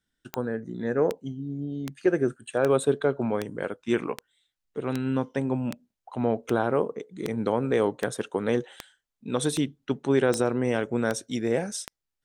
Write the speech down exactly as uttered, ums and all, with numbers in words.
con el dinero y fíjate que escuché algo acerca como de invertirlo, pero no tengo mu- como claro eh, en dónde o qué hacer con él. No sé si tú pudieras darme algunas ideas.